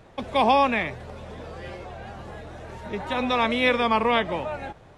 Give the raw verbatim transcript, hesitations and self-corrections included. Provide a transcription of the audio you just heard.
Los cojones. Echando la mierda a Marruecos.